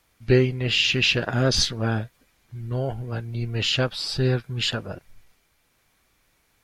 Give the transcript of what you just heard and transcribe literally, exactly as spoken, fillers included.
بین شش عصر و نه و نیم شب سرو می شود.